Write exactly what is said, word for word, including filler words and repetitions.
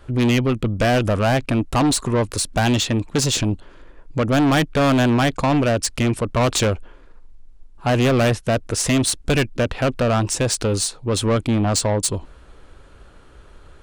been able to bear the rack and thumbscrew of the Spanish Inquisition, but when my turn and my comrades came for torture, I realized that the same spirit that helped our ancestors was working in us also.